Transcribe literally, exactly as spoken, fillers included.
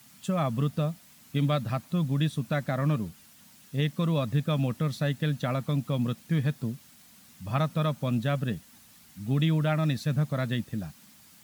ଉଚ୍ଚ ଆବୃତ କିମ୍ବା ଧାତୁ ଗୁଡ଼ି ସୂତା କାରଣରୁ ଏକରୁ ଅଧିକ ମୋଟର ସାଇକେଲ ଚାଳକଙ୍କ ମୃତ୍ୟୁ ହେତୁ ଭାରତର ପଞ୍ଜାବରେ ଗୁଡ଼ି ଉଡ଼ାଣ ନିଷେଧ କରାଯାଇଥିଲା।